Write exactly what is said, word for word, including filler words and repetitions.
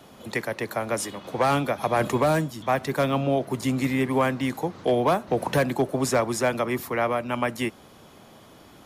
nteekateeka zino kubanga abantu bangi baateekangamu okujingirira ebiwandiiko oba okutandika okubuzaabuza nga beefuula bannamagye.